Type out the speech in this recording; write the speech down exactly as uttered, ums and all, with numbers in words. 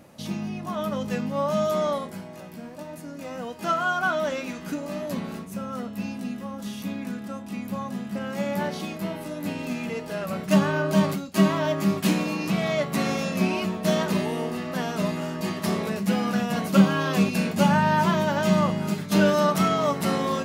でも必ずへ衰えゆく、その意味を知る時を迎え、足を踏み入れたわからずかに消えていった女を認めとなバイバイをちょっと